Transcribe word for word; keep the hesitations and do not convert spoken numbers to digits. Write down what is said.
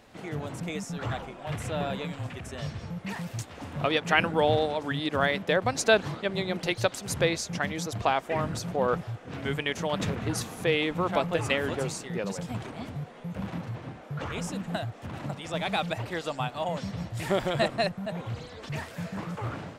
Here, once Case, or not Case, once uh, Young Young gets in. Oh, yep, trying to roll a read right there, but instead, Yum Yum Yum takes up some space, trying to use those platforms for moving neutral into his favor, but then Nair goes the other way. Mason, he's like, I got back here's on my own.